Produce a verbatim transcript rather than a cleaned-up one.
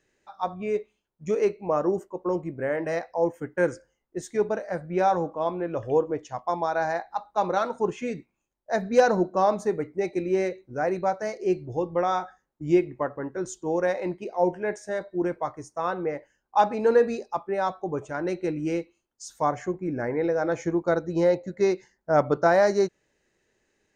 अब ये जो एक मारूफ कपड़ों की ब्रांड है आउटफिटर्स, इसके ऊपर एफ बी आर हुकाम ने लाहौर में छापा मारा है। अब Kamran Khurshid F B are हुकाम से बचने के लिए, जाहिर बात है एक बहुत बड़ा ये डिपार्टमेंटल स्टोर है, इनकी आउटलेट्स हैं पूरे पाकिस्तान में। अब इन्होंने भी अपने आप को बचाने के लिए सिफारिशों की लाइनें लगाना शुरू कर दी हैं, क्योंकि बताया ये